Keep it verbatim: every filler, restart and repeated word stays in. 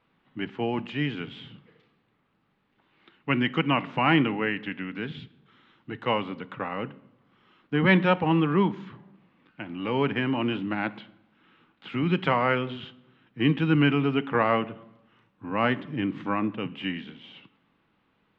before Jesus. When they could not find a way to do this because of the crowd, they went up on the roof and lowered him on his mat through the tiles into the middle of the crowd, right in front of Jesus.